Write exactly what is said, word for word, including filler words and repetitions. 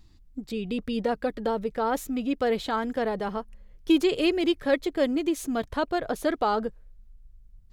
GDP दा घटदा विकास मिगी परेशान करा दा हा की जे एह् मेरी खर्च करने दी समर्था पर असर पाग।